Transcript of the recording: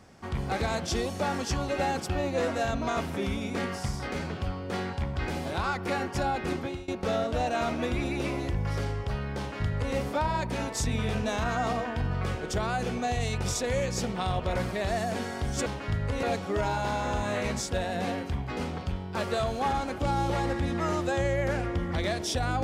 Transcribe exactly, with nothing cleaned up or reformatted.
I got chip by my shoulder that's bigger than my feet. And I can't talk to people that I meet. If I could see you now, I try to make you say it somehow, but I can't. So if I cry instead, I don't wanna cry when the people there. I got showered